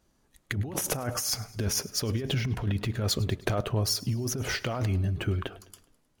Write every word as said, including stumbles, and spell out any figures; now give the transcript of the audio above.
Geburtstags des sowjetischen Politikers und Diktators Josef Stalin enthüllt.